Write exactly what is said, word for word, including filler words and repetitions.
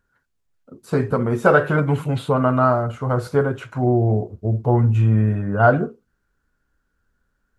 Sei também. Será que ele não funciona na churrasqueira, tipo o pão de alho?